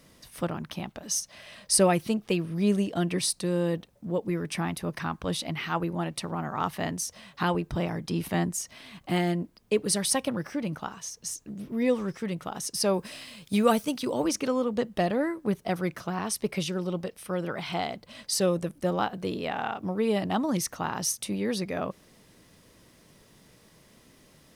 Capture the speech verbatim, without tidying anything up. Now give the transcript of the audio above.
foot on campus. So I think they really understood what we were trying to accomplish and how we wanted to run our offense, how we play our defense. And it was our second recruiting class, real recruiting class. So you, I think you always get a little bit better with every class because you're a little bit further ahead. So the the, the uh, Maria and Emily's class two years ago,